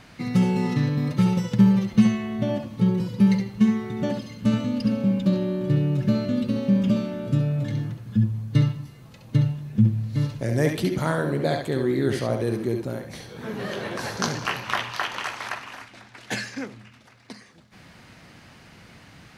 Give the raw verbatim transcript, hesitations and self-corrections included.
And they keep hiring me back every year, so I did a good thing.